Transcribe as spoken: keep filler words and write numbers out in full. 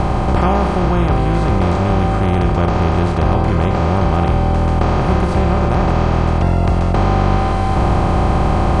Powerful way of using these newly created web pages to help you make more money.